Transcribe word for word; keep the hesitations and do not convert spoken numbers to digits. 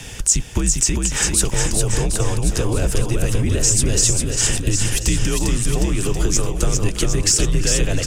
Petits politiques se rendront donc en Ottawa afin d'évaluer la situation. Le député de Rosemont et représentant de Québec solidaire à la